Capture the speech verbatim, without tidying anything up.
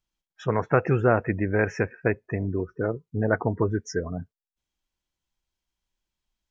Sono stati usati diversi effetti industrial nella composizione.